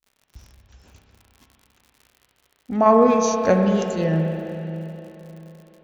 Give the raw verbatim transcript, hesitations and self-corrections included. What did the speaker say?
малыш комедия